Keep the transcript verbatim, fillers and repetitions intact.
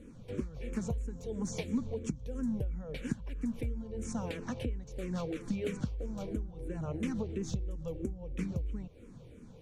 Cause I said to myself, look what you've done to her. I can feel it inside, I can't explain how it feels. All I know is that I'll never dish another raw deal plain.